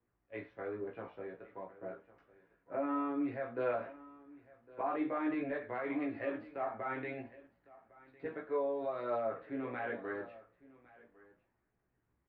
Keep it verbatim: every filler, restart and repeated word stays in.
base fairly, which I'll show you at the twelfth fret. Um, you have the body binding, neck binding, and headstock binding. Typical uh, two-nomadic bridge.